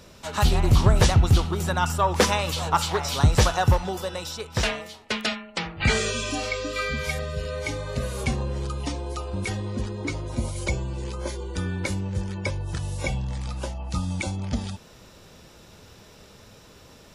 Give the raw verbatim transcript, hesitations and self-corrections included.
I needed green, that was the reason I sold cane. I switched lanes, forever moving, ain't shit changed.